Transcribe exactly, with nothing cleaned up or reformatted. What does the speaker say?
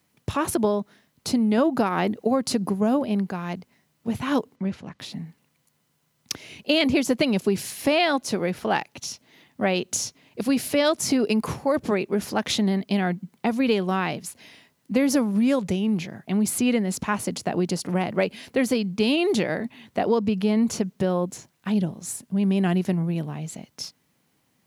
possible to know God or to grow in God without reflection. And here's the thing, if we fail to reflect, right, if we fail to incorporate reflection in, in our everyday lives, there's a real danger. And we see it in this passage that we just read, right? There's a danger that we'll begin to build idols. We may not even realize it.